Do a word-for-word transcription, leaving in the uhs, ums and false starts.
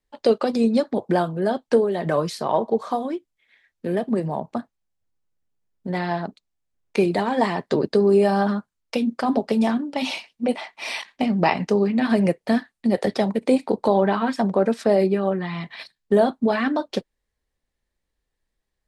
Tôi có duy nhất một lần lớp tôi là đội sổ của khối, từ lớp mười một á. Là kỳ đó là tụi tôi, ơ, cái có một cái nhóm mấy mấy mấy thằng bạn tôi nó hơi nghịch á, nó nghịch ở trong cái tiết của cô đó, xong cô đó phê vô là lớp quá mất trật